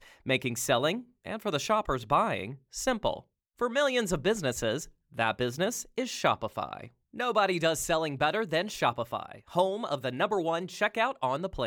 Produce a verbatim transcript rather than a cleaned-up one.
making selling, and for the shoppers buying, simple. For millions of businesses, that business is Shopify. Nobody does selling better than Shopify, home of the number one checkout on the planet.